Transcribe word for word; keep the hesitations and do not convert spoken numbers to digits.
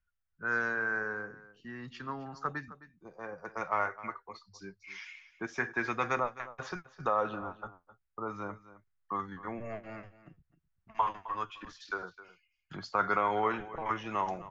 é, que a gente não sabe, é, é, é, como é que eu posso dizer, ter certeza da veracidade, né? Por exemplo, eu vi um, uma notícia no Instagram hoje, hoje não,